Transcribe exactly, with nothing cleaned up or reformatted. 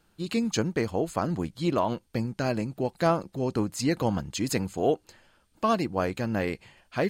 已經準備好返回伊朗，並帶領國家過渡至一個民主政府。巴列維近嚟喺